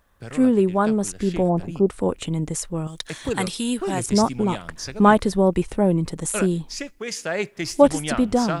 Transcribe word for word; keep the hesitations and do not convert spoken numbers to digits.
Truly, one must be born with good fortune in this world, and he who has not luck might as well be thrown into the sea. What is to be done?